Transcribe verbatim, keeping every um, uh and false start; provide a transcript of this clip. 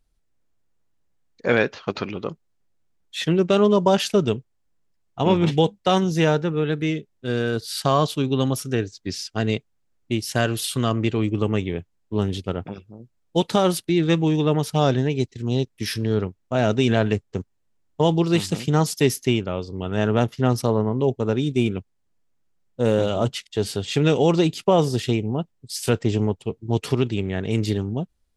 Evet, hatırladım. Şimdi ben ona başladım. Hı Ama hı. bir bottan ziyade böyle bir e, SaaS uygulaması deriz biz. Hani bir servis sunan bir uygulama gibi kullanıcılara. Hı hı. O tarz bir web uygulaması haline getirmeyi düşünüyorum. Bayağı da ilerlettim. Ama burada Hı işte hı. finans desteği lazım bana. Yani ben finans alanında o kadar iyi değilim e, Hı hı. açıkçası. Şimdi orada iki bazlı şeyim var. Strateji motor, motoru diyeyim, yani engine'im var.